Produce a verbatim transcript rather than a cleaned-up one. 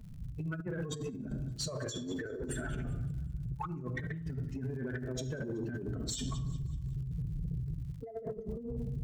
in maniera positiva. So che sono in grado di farlo. Qui ho capito di avere la capacità di aiutare il prossimo.